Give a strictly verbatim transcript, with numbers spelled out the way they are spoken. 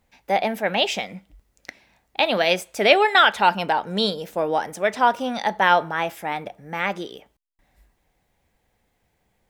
the information. Anyways, today we're not talking about me for once. We're talking about my friend Maggie.